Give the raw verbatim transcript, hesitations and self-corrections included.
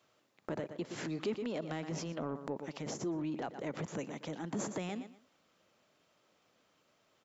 But uh, if you give me a magazine or a book, I can still read up everything. I can understand